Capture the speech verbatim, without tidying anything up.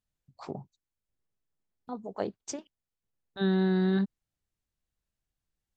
구. 아, 뭐가 있지? 음,